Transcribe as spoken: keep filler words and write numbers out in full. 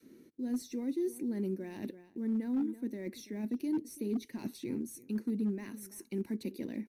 Les Georges Leningrad were known for their extravagant stage costumes, including masks in particular.